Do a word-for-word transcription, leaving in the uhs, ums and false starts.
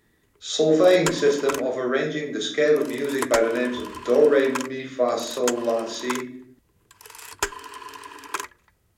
Solfaing system of arranging the scale of music by the names of do, re, mi, fa, sol, la, si.